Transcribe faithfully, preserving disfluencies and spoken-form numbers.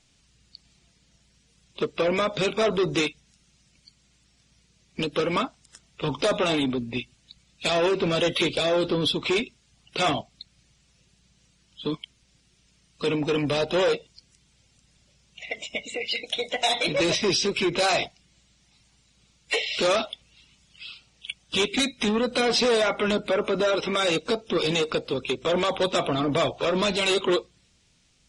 તો પરમાં ફેરફાર બુદ્ધિ ને પરમાં ભોગતાપણાની બુદ્ધિ. આ હોય તો મારે ઠીક, આ હોય તો હું સુખી થાઉં. શું ગરમ ગરમ ભાત હોય દેશી સુખી થાય. તો કેટલી તીવ્રતા છે આપણે પર પદાર્થમાં એકત્વ, એને એકત્વ કે પરમાં પોતાપણાનો ભાવ. પરમાં જાણે એકલો